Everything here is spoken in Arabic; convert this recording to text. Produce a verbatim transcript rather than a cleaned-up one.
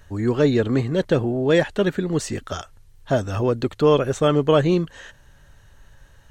ويغير مهنته ويحترف الموسيقى. هذا هو الدكتور عصام إبراهيم